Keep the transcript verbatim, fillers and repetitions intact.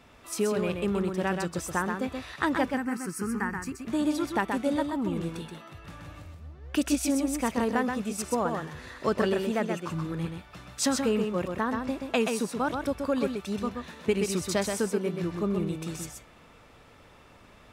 e monitoraggio costante anche attraverso sondaggi dei risultati della community. Che ci si unisca tra i banchi di scuola o tra le fila del comune, ciò che è importante è il supporto collettivo per il successo delle Blue Communities.